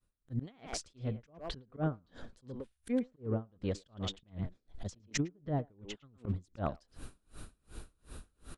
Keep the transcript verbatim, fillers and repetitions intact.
The next he had dropped to the ground to look fiercely around at the astonished man as he drew the dagger which hung from his belt.